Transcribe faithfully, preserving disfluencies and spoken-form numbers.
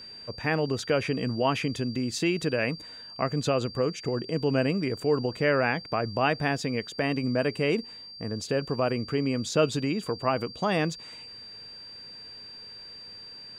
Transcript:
A panel discussion in Washington, D C today. Arkansas's approach toward implementing the Affordable Care Act by bypassing expanding Medicaid and instead providing premium subsidies for private plans.